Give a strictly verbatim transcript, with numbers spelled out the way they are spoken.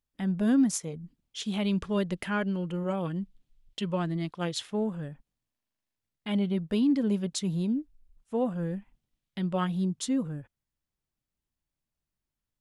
and Burma said she had employed the Cardinal de Rohan to buy the necklace for her, and it had been delivered to him, for her, and by him to her.